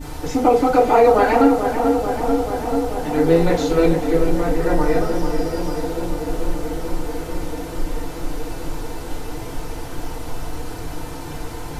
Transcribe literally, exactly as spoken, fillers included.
بس انت بتفكر في حاجه معينه يعني باين لك السؤال اللي بتجاوب على حاجه معينه.